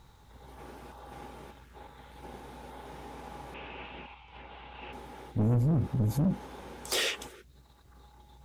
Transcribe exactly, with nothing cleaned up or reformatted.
Mmh, mmh.